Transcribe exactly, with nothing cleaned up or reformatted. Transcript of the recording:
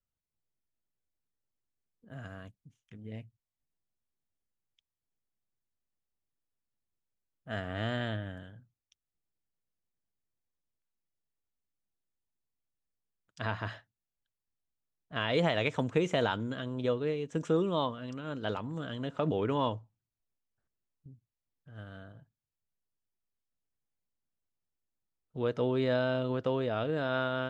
À, cảm giác. À. À, à ý thầy là cái không khí xe lạnh ăn vô cái sướng sướng đúng không, ăn nó là lẫm, ăn nó khói bụi đúng không? À, quê tôi ờ, quê tôi ở